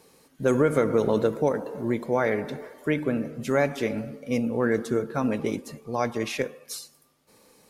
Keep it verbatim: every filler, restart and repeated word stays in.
The river below the port required frequent dredging in order to accommodate larger ships.